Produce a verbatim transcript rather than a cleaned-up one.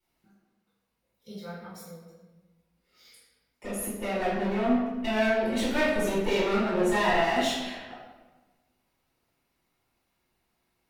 Így van, abszolút. Köszi tényleg nagyon. És a következő téma, meg a zárás.